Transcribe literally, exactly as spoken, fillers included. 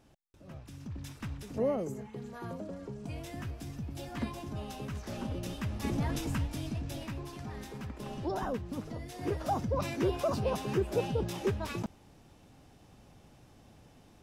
Whoa. Whoa.